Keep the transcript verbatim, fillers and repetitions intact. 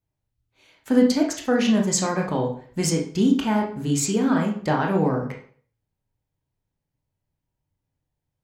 For the text version of this article, visit d cat v c i dot org.